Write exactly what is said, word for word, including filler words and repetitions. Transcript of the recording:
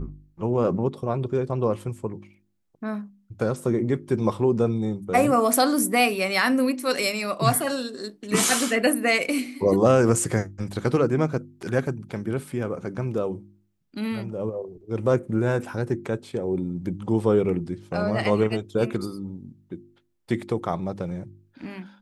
هو بدخل عنده كده لقيت عنده ألفين فولور. اه. انت يا اسطى جبت المخلوق ده منين فاهم؟ ايوه، وصل له ازاي يعني؟ عنده مية فول يعني، وصل لحد زي ده ازاي؟ والله بس كانت تريكاته القديمه كانت اللي هي كانت كان بيرف فيها بقى كانت جامده قوي. امم. جامده قوي قوي غير بقى اللي هي الحاجات الكاتشي او اللي بتجو فايرال دي اه فاهمه اللي لا، هو بيعمل الحاجات دي تراك مش. ال- التيك توك عامه يعني. امم.